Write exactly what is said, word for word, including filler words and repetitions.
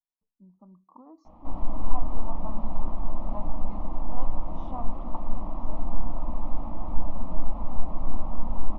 Vom größten Teil ihrer Familie möchten wir so selten geschafft abgeben sehen.